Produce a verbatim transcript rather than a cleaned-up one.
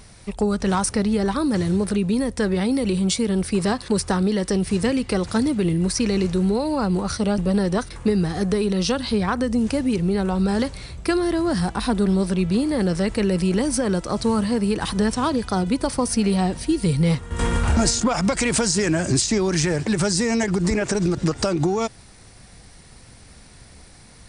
القوات العسكرية العامة للمضربين التابعين لهنشير فيذا مستعملة في ذلك القنابل المسيلة للدموع ومؤخرات بنادق، مما أدى إلى جرح عدد كبير من العمال، كما رواها أحد المضربين آنذاك الذي لا زالت أطوار هذه الأحداث عالقة بتفاصيلها في ذهنه. الصباح بكري فزينا نسيو رجال اللي فزينا قدينا تردمت بطان قوة.